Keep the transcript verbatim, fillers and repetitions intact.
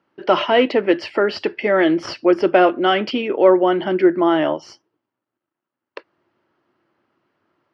The height of its first appearance was about ninety or one hundred miles.